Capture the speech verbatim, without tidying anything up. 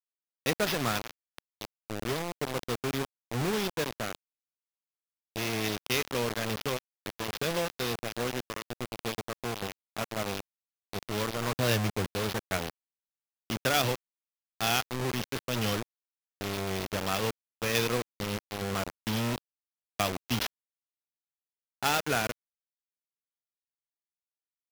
esta semana hubo un conversatorio muy interesante eh, que lo organizó el Consejo de Desarrollo Económico y Social de Santo Domingo a través de su órgano académico, el C O D S C A D, y trajo a un jurista español eh, llamado Pedro Martín Bautista a hablar